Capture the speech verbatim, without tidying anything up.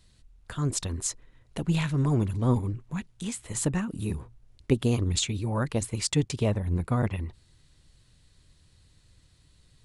"Constance, that we have a moment alone. What is this about you?" began Mister York as they stood together in the garden.